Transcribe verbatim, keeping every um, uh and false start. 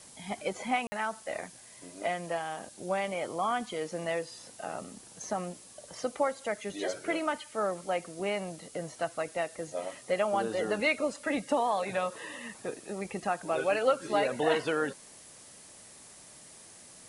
it's hanging out there. Mm-hmm. And uh, when it launches, and there's um, some support structures, yeah, just pretty yeah. much for like wind and stuff like that, because uh, they don't want the, the vehicle's pretty tall. You know, we could talk about blizzard. what it looks like. Yeah, blizzards.